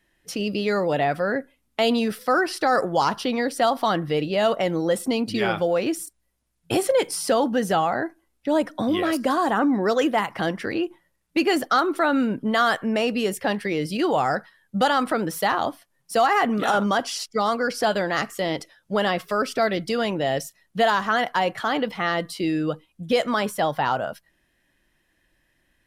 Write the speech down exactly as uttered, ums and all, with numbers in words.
T V or whatever, and you first start watching yourself on video and listening to yeah. your voice, isn't it so bizarre? You're like, oh yes. my God, I'm really that country? Because I'm from not maybe as country as you are, but I'm from the South. So I had yeah. a much stronger Southern accent when I first started doing this that I, I kind of had to get myself out of.